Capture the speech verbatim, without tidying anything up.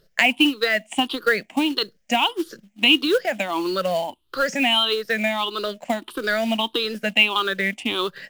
I think that's such a great point that dogs, they do have their own little personalities and their own little quirks and their own little things that they want to do too.